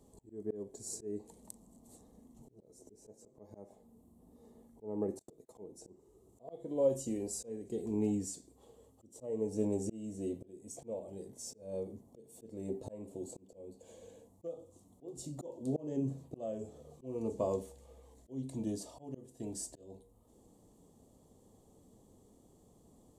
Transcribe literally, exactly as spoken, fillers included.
you'll be able to see that's the setup I have when I'm ready to put the comments in. I could lie to you and say that getting these retainers in is easy, but it's not, and it's uh, a bit fiddly and painful sometimes. But once you've got one in below, one in above, all you can do is hold everything still